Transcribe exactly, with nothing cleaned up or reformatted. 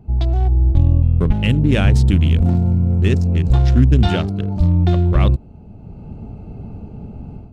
From N B I Studios, this is Truth and Justice, a proud